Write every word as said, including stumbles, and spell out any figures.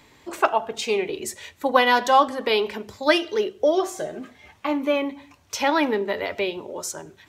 Look for opportunities for when our dogs are being completely awesome and then telling them that they're being awesome.